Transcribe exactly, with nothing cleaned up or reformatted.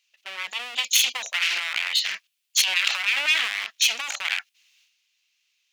اومده میگه چی بخورم ناراحت میشم. چی نخورم نه چی بخورم.